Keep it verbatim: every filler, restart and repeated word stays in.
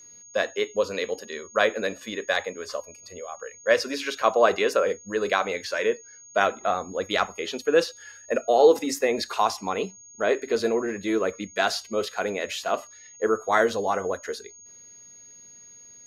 that it wasn't able to do, right? And then feed it back into itself and continue operating, right? So these are just a couple ideas that like really got me excited about um, like the applications for this. And all of these things cost money, right? Because in order to do like the best, most cutting edge stuff, it requires a lot of electricity.